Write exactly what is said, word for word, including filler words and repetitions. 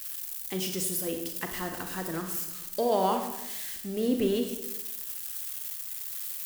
and she just was like, I've had, I've had enough. Or maybe